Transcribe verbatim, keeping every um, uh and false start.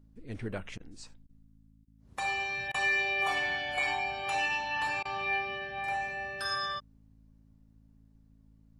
Introductions.